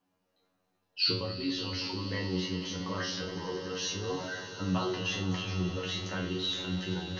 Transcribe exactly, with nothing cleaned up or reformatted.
Supervisa els convenis i els acords de col·laboració amb altres centres universitaris amb finalitat